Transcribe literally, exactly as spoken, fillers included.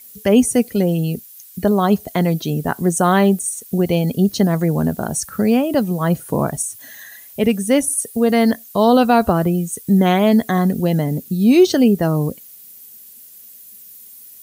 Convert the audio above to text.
basically the life energy that resides within each and every one of us, creative life force. It exists within all of our bodies, men and women. Usually, though,